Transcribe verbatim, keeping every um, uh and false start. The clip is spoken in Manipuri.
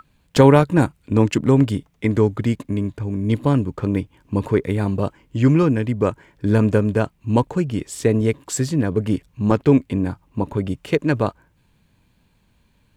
ꯆꯥꯎꯔꯥꯛꯅ ꯅꯣꯡꯆꯨꯞꯂꯣꯝꯒꯤ ꯏꯟꯗꯣ ꯒ꯭ꯔꯤꯛ ꯅꯤꯡꯊꯧ ꯅꯤꯄꯥꯟꯕꯨ ꯈꯪꯅꯩ, ꯃꯈꯣꯏ ꯑꯌꯥꯝꯕ ꯌꯨꯝꯂꯣꯟꯅꯔꯤꯕ ꯂꯝꯗꯝꯗ ꯃꯈꯣꯏꯒꯤ ꯁꯦꯟꯌꯦꯛ ꯁꯤꯖꯤꯟꯅꯕꯒꯤ ꯃꯇꯨꯡ ꯏꯟꯅ ꯃꯈꯣꯏꯒꯤ ꯈꯦꯠꯅꯕ